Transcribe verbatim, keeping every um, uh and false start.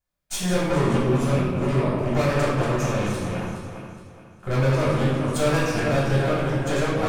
치명적인 우선 우리와 무관해졌다고 전했습니다. 그러면서 이 국전의 중요한 국제적